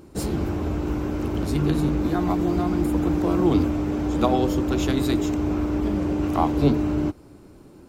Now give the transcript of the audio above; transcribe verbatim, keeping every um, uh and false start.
Zi de zi. I-am abonament făcut pe lună. Îți dau o sută șaizeci. Acum.